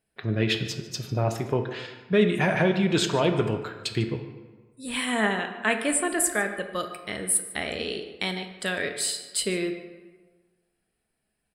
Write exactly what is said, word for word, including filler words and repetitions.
recommendation. It's a, it's a fantastic book. Maybe, how, how do you describe the book to people? Yeah, I guess I describe the book as a anecdote to